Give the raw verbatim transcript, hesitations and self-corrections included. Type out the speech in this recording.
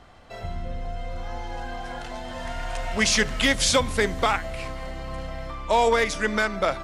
We should give something back. Always remember,